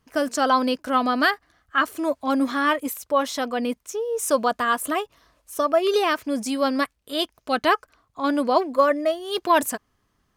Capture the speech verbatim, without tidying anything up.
Cycle चलाउने क्रममा आफ्नो अनुहार स्पर्श गर्ने चिसो बतासलाई सबैले आफ्नो जीवनमा एकपटक अनुभव गर्नैपर्छ।